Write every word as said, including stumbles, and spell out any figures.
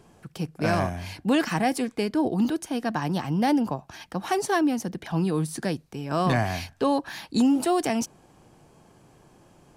좋겠고요. 네. 물 갈아줄 때도 온도 차이가 많이 안 나는 거. 그러니까 환수하면서도 병이 올 수가 있대요. 네. 또 인조 장시